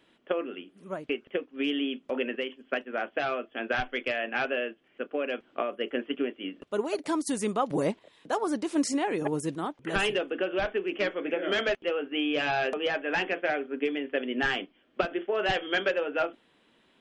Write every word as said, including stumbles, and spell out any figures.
totally. Right. It took really organizations such as ourselves, Trans-Africa and others, supportive of the constituencies. But when it comes to Zimbabwe, that was a different scenario, was it not? Bless kind you. of, because we have to be careful, because yeah. remember there was the, uh, we had the Lancaster House Agreement in seventy-nine. But before that, remember there was also